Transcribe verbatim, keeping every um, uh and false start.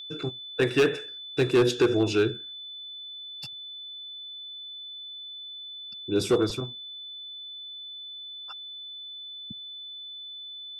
T'inquiète, t'inquiète, je t'ai vengé. Bien sûr, bien sûr.